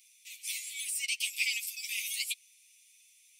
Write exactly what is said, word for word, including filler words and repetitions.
City campaigning for mayor.